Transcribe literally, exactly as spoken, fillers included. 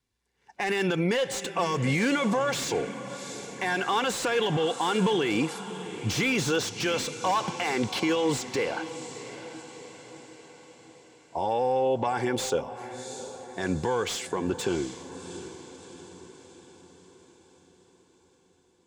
And in the midst of universal and unassailable unbelief, Jesus just up and kills death. All by himself, and bursts from the tomb.